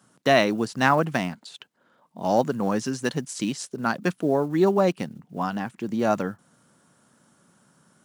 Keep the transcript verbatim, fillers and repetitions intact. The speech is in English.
Day was now advanced. All the noises that had ceased the night before reawakened, one after the other.